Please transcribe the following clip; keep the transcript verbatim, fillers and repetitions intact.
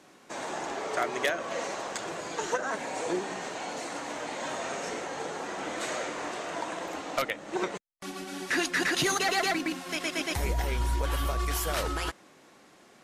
Time to go. Okay. Hey, hey, what the fuck is up?